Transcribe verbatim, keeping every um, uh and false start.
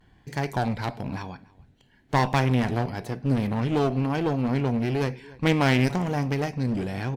คล้ายกองทัพของเราอ่ะต่อไปเนี่ยเราอาจจะเหนื่อยน้อยลงน้อยลงน้อยลงเรื่อยๆใหม่ๆเนี่ยต้องแรงไปแลกเงินอยู่แล้ว